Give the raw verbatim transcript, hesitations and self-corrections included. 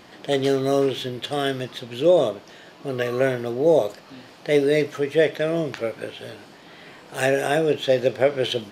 then you'll notice in time it's absorbed when they learn to walk. They, they project their own purpose. And I, I would say the purpose of